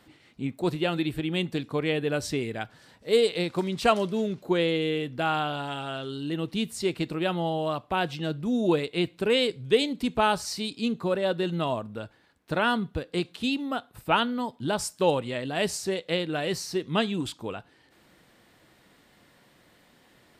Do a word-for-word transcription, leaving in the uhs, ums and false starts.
il quotidiano di riferimento è il Corriere della Sera. E eh, cominciamo dunque dalle notizie che troviamo a pagina due e tre. venti passi in Corea del Nord. Trump e Kim fanno la storia, e la S è la S maiuscola.